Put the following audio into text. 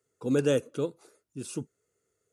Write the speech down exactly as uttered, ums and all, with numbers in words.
Come detto, il supporto